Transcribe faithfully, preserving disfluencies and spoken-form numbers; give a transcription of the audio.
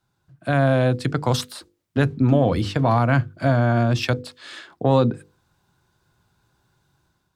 uh, type kost. Det må ikke være uh, kjøtt. Og